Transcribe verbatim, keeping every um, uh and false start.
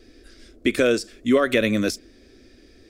because you are getting in this